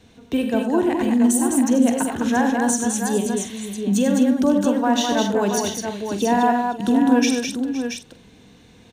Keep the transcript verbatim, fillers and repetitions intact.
Переговоры, они на самом деле окружают нас везде. Дело не только в вашей работе. Я думаю, что...